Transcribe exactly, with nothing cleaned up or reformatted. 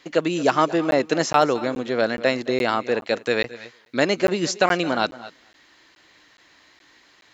کبھی یہاں پہ میں اتنے سال ہو گئے مجھے ویلنٹائنس ڈے یہاں پہ کرتے ہوئے، میں نے کبھی اس طرح نہیں مناتا